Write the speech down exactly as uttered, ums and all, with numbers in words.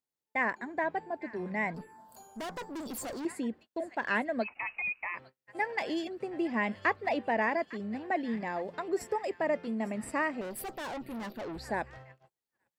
Ta ang dapat matutunan. Dapat ding isaisip kung paano mag nang naiintindihan at naipararating ng malinaw ang gustong iparating na mensahe sa taong kinakausap.